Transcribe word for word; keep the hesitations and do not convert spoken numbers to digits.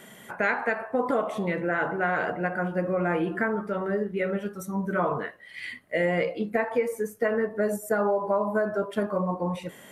Tak, tak potocznie dla, dla, dla każdego laika, no to my wiemy, że to są drony. I takie systemy bezzałogowe do czego mogą się